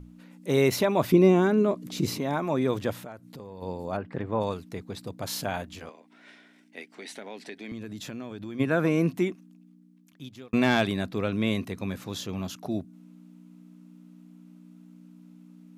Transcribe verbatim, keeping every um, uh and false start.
E siamo a fine anno, ci siamo, io ho già fatto altre volte questo passaggio, e questa volta è duemiladiciannove duemilaventi, i giornali naturalmente come fosse uno scoop